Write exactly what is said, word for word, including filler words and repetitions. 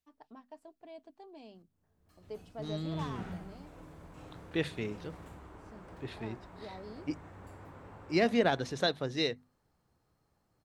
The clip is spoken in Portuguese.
marca- marcação preta também. Então teve que fazer a Hum, virada, né? perfeito, Sim. Ah, perfeito. e aí? E, e a virada, você sabe fazer?